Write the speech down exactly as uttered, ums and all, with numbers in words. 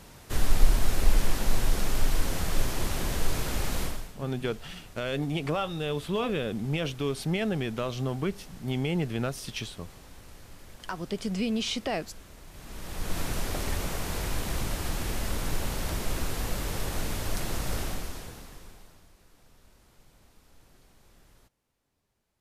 Он идет. Главное условие, между сменами должно быть не менее двенадцати часов. А вот эти две не считаются.